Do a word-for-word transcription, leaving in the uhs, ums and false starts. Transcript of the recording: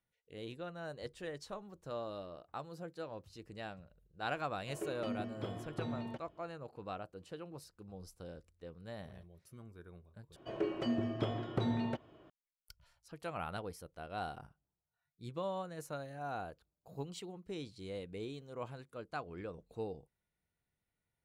예, 이거는 애초에 처음부터 아무 설정 없이 그냥 나라가 망했어요 라는 설정만 딱 꺼내놓고 말았던 최종 보스급 몬스터였기 때문에 네, 뭐 투명 드래곤 같고요. 설정을 안 하고 있었다가 이번에서야 공식 홈페이지에 메인으로 할 걸 딱 올려놓고